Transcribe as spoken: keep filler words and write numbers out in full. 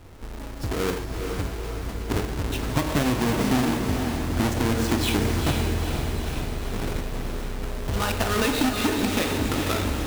Like our relationship became sometimes.